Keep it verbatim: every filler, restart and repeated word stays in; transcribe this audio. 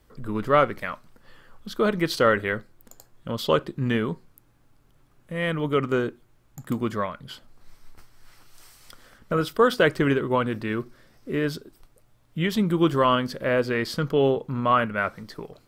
the Google Drive account. Let's go ahead and get started here. And we'll select New, and we'll go to the Google Drawings. Now this first activity that we're going to do is using Google Drawings as a simple mind mapping tool.